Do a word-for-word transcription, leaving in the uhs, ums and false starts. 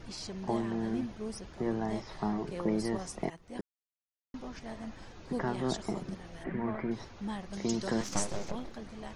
Onun realized our greatest step. Cover and multi-feature